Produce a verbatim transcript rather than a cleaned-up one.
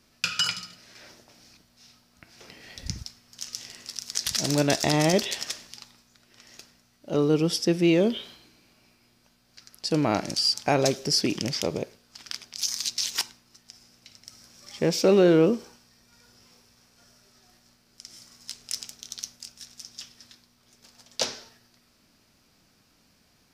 I'm going to add a little stevia to mine. I like the sweetness of it. Just a little.